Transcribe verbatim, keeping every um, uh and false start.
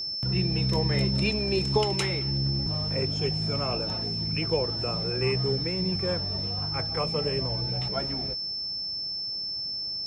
Dimmi com'è, dimmi com'è! È eccezionale, ricorda le domeniche a casa delle nonne.